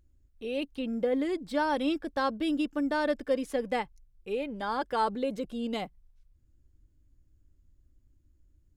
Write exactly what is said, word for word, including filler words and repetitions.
एह् किंडल ज्हारें कताबें गी भंडारत करी सकदा ऐ। एह् नाकाबले जकीन ऐ!